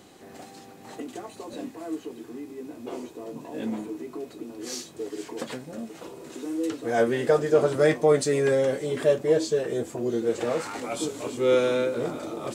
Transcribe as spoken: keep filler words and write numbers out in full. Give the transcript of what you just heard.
In Kaapstad zijn Pirates of the Caribbean en Boomstar nog altijd verwikkeld in een race over de klok. Ja, je kan die toch als waypoints in je, in je G P S uh, invoeren desnoods? Als, als we... Uh, als